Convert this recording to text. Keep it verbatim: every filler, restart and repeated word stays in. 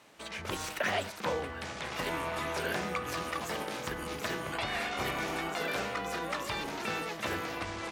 Nicht recht, Bo.